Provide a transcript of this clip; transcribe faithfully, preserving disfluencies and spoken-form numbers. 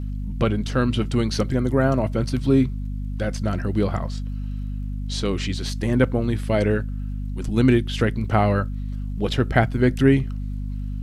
But in terms of doing something on the ground offensively, that's not in her wheelhouse. So she's a stand-up only fighter with limited striking power. What's her path to victory?